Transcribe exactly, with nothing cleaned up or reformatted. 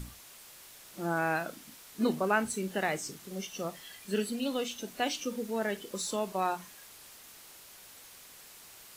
ну, балансу інтересів. Тому що зрозуміло, що те, що говорить особа